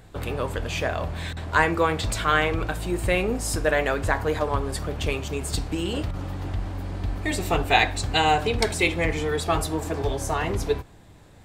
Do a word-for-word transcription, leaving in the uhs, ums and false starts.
looking over the show. I'm going to time a few things so that I know exactly how long this quick change needs to be. Here's a fun fact. Uh, theme park stage managers are responsible for the little signs with